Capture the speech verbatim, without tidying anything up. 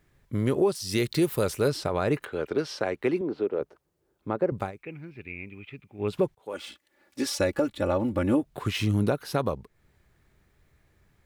مےٚ اوس زیٹھِ فصلس سوارِ خٲطرٕ سایکلنگ ضرورت مگر بایكن ہنز رینج وچھِتھ گوس بہٕ خوش ز سایکل چلاون بنیوو خوشی ہُند اکھ سبب۔